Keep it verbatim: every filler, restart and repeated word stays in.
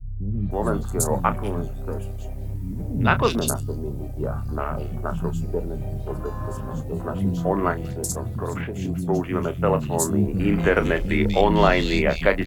slovenského akademického. Ako sme na tom ľudia na našou kybernetikou bezpečnosťou, s našim online svetom, skoro všetkým používame telefóny, internety, online a kade